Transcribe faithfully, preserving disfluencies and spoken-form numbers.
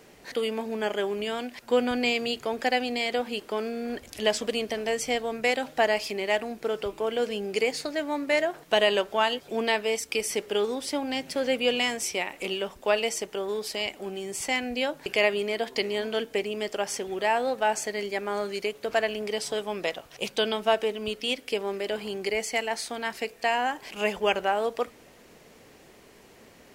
Tuvimos una reunión con ONEMI, con Carabineros y con la Superintendencia de Bomberos para generar un protocolo de ingreso de bomberos, para lo cual, una vez que se produce un hecho de violencia en los cuales se produce un incendio, Carabineros, teniendo el perímetro asegurado, va a hacer el llamado directo para el ingreso de bomberos. Esto nos va a permitir que bomberos ingrese a la zona afectada resguardado por